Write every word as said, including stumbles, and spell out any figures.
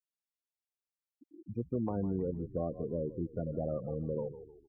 Just remind me of the thought that like we kind of got our own little